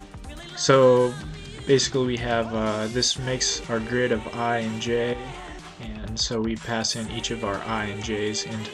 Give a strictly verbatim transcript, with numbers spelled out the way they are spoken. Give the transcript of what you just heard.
So basically we have, uh, this makes our grid of I and J, and so we pass in each of our I and J's into